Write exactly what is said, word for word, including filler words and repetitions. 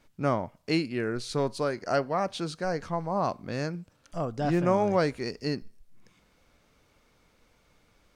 No, eight years. So it's like I watch this guy come up, man. Oh, definitely. You know, like it. it